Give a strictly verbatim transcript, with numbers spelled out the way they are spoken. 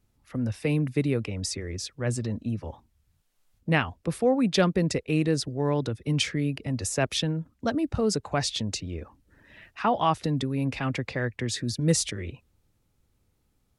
from the famed video game series Resident Evil. Now, before we jump into Ada's world of intrigue and deception, let me pose a question to you. How often do we encounter characters whose mystery